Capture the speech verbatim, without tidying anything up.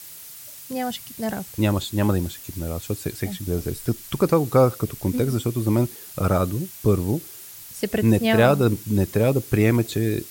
Нямаше кит на Радо. Нямаш, няма да имаше кит на Радо, защото всеки ще гледа себе. Тук това го казах като контекст, защото за мен Радо, първо, не трябва, да, не трябва да приеме, че